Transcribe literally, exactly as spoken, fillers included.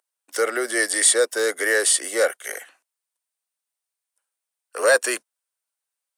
Интерлюдия десятая. Грязь яркая. В этой